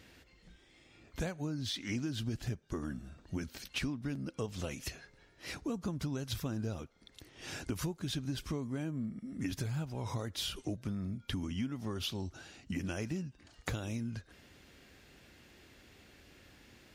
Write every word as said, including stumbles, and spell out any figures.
That was Elizabeth Hepburn with Children of Light. Welcome to Let's Find Out. The focus of this program is to have our hearts open to a universal, united, kind,